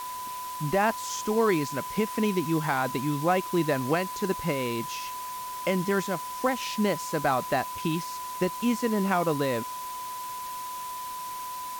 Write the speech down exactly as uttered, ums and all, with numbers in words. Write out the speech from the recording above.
That story is an epiphany that you had that you likely then went to the page, and there's a freshness about that piece that isn't in How to Live.